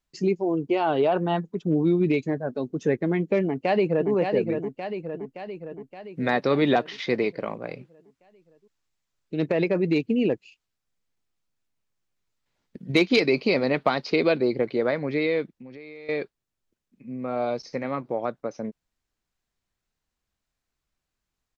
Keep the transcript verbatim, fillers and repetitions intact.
इसलिए फोन किया यार, मैं कुछ मूवी वूवी देखना चाहता हूँ, कुछ रेकमेंड करना। क्या देख रहा तू क्या वैसे देख रहा अभी? तू क्या देख रहा तू क्या देख रहा तू क्या देख रहा मैं तू तो क्या अभी देख रहा तू लक्ष्य क्या देख देख रहा रहा हूँ तू क्या भाई। देख रहा तू क्या देख रहा तू तूने पहले कभी देखी नहीं लक्ष्य? देखिए देखिए, मैंने पांच छह बार देख रखी है भाई। मुझे ये मुझे ये म, सिनेमा बहुत पसंद।